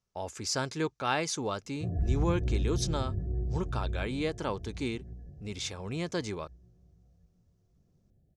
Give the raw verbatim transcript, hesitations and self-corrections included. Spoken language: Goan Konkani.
ऑफिसांतल्यो कांय सुवाती निवळ केल्योच ना म्हूण कागाळी येत रावतकीर निरशेवणी येता जिवाक.